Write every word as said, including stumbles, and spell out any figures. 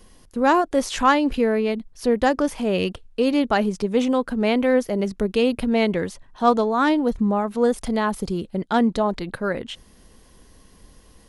Throughout this trying period, Sir Douglas Haig, aided by his divisional commanders and his brigade commanders, held the line with marvelous tenacity and undaunted courage.